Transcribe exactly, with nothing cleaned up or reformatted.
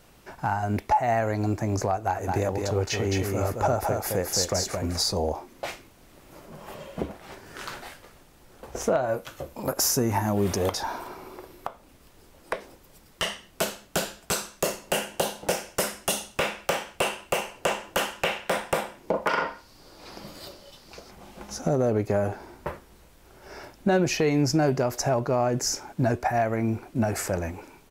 and pairing and things like that, you'll be able, be able to achieve, to achieve a perfect, perfect fit, fit straight, straight from the saw. So let's see how we did. So there we go. No machines, no dovetail guides, no pairing, no filling.